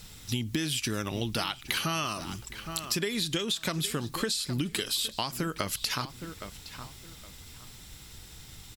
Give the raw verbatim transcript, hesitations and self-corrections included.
the biz journal dot com. Today's dose comes from Chris Lucas, author of Top